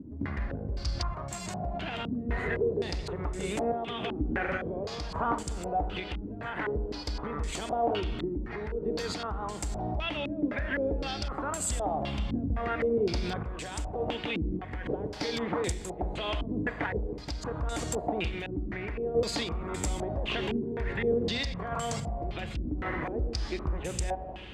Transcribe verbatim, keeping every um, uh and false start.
Me chama o de tesão. Quando vejo ela dançando assim, ó, fala menina que eu já tô no clima. Faz daquele jeito que só você faz. Você tá por cima, minha alucina. Então me deixa com gostinho de carão. Vai se não vai, que coisa eu quero.